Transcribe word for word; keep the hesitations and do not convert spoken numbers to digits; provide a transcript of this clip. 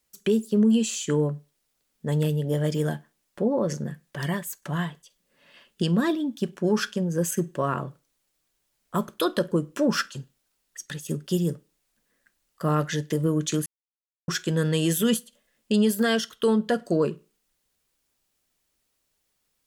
спеть ему еще. Но няня говорила: поздно, пора спать. И маленький Пушкин засыпал. «А кто такой Пушкин?» – спросил Кирилл. «Как же ты выучил Пушкина наизусть и не знаешь, кто он такой?»